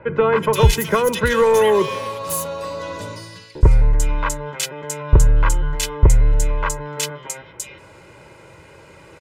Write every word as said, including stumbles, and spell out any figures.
Bitte einfach auf die Country Road.